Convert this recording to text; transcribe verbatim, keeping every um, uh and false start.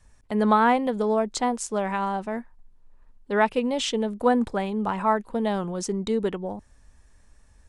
In the mind of the Lord Chancellor, however, the recognition of Gwynplaine by Hardquanonne was indubitable.